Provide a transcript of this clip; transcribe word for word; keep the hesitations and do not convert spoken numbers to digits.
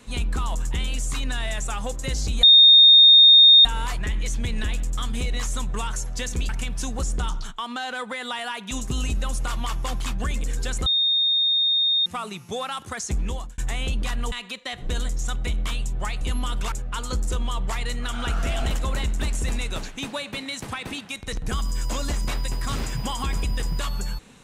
ain't called, I ain't seen her ass. I hope that she alright. Now it's midnight, I'm hitting some blocks. Just me, I came to a stop. I'm at a red light, I usually don't stop. My phone keep ringing, just probably bored, I'll press ignore. I ain't got no, I get that feeling, something ain't right in my Glock. I look to my right and I'm like, damn, there go that flexing nigga. He waving his pipe, he get the dump. Bullets get the cum, my heart get the dump.